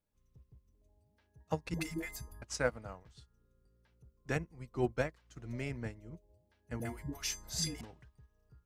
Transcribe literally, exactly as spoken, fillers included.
I'll keep it at seven hours. Then we go back to the main menu and we push sleep mode.